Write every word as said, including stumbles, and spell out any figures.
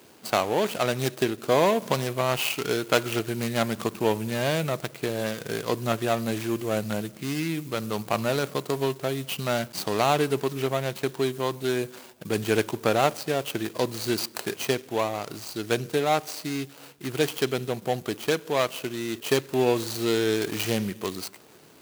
całość, ale nie tylko, ponieważ także wymieniamy kotłownie na takie odnawialne źródła energii, będą panele fotowoltaiczne, solary do podgrzewania ciepłej wody, będzie rekuperacja, czyli odzysk ciepła z wentylacji i wreszcie będą pompy ciepła, czyli ciepło z ziemi pozyskane.